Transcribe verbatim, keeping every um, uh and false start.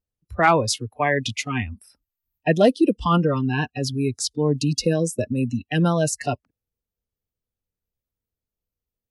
prowess required to triumph. I'd like you to ponder on that as we explore details that made the M L S Cup